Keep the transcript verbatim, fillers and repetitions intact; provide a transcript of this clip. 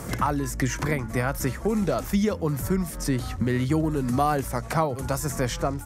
alles gesprengt. Der hat sich hundertvierundfünfzig Millionen Mal verkauft. Und das ist der Stand